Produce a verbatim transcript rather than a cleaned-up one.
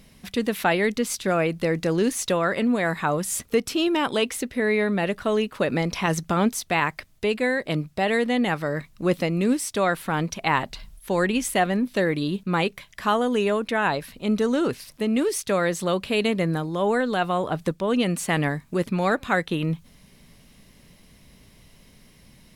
After the fire destroyed their Duluth store and warehouse, the team at Lake Superior Medical Equipment has bounced back bigger and better than ever with a new storefront at forty-seven thirty Mike Calaleo Drive in Duluth. The new store is located in the lower level of the Bullion Center with more parking,